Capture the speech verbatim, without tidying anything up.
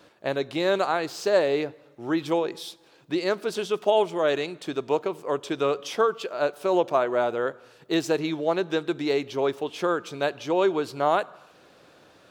And again, I say, rejoice. The emphasis of Paul's writing to the book of, or to the church at Philippi, rather, is that he wanted them to be a joyful church. And that joy was not